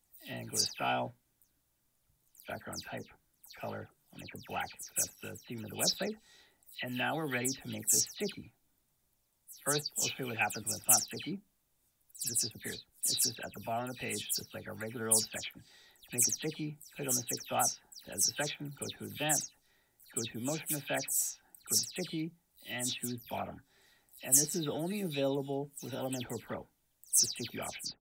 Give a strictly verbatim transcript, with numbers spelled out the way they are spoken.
and go to Style, Background Type, Color. I'll make it black. So that's the theme of the website. And now we're ready to make this sticky. First, I'll show you what happens when it's not sticky. It just disappears. It's just at the bottom of the page, just like a regular old section. To make it sticky, click on the six dots to edit the section, go to Advanced, go to Motion Effects, go to Sticky, and choose Bottom. And this is only available with Elementor Pro, the sticky option.